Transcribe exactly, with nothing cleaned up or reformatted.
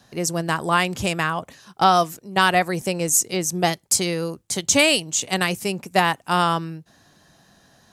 is when that line came out of not everything is is meant to to change. And I think that um